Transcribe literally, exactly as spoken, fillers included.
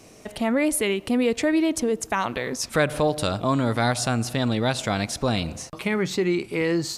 of Cambria City can be attributed to its founders. Fred Folta, owner of Our Son's Family Restaurant, explains. Cambria City is